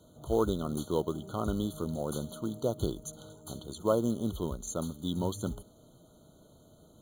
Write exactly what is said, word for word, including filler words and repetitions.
reporting on the global economy for more than three decades, and his writing influenced some of the most important